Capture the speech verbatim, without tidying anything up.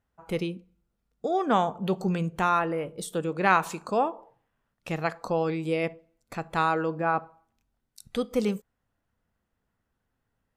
uno documentale e storiografico che raccoglie, cataloga tutte le